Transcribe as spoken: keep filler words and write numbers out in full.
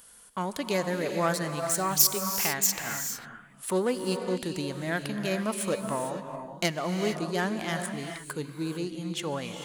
Altogether, it was an exhausting pastime, fully equal to the American game of football, and only the young athlete could really enjoy it.